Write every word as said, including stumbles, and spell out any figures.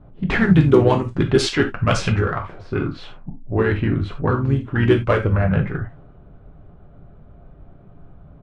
He turned into one of the district messenger offices, where he was warmly greeted by the manager.